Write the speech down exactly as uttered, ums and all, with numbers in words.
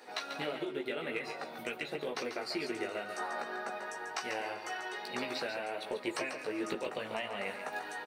Ini lagu udah jalan ya guys, berarti satu aplikasi udah jalan. Ya, ini bisa Spotify atau YouTube atau yang lain lah ya.